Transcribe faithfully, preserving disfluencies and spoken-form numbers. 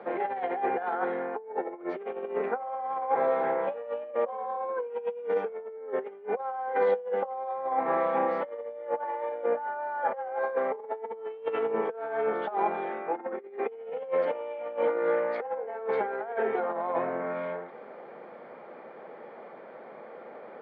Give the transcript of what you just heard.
月亮不尽头，一步一次力万事风，是伟大的福音尊崇，无与比尽，乘凉乘动。